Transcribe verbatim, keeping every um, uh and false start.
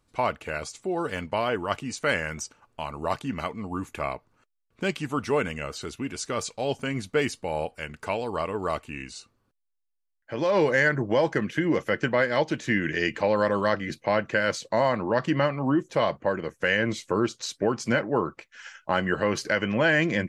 podcast for and by Rockies fans on Rocky Mountain Rooftop. Thank you for joining us as we discuss all things baseball and Colorado Rockies. Hello and welcome to Affected by Altitude, a Colorado Rockies podcast on Rocky Mountain Rooftop, part of the Fans First Sports Network. I'm your host, Evan Lang, and